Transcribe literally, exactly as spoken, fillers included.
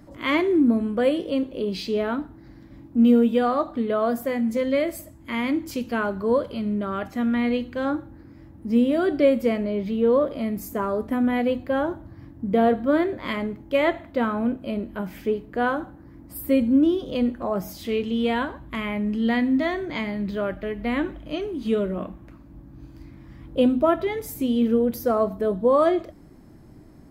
and Mumbai in Asia, New York, Los Angeles and Chicago in North America, Rio de Janeiro in South America, Durban and Cape Town in Africa, Sydney in Australia, and London and Rotterdam in Europe. Important sea routes of the world